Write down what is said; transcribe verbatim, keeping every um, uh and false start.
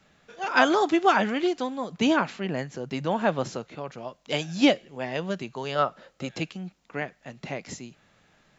A lot of people I really don't know. They are freelancer. They don't have a secure job, and yet wherever they going out, they taking Grab and taxi.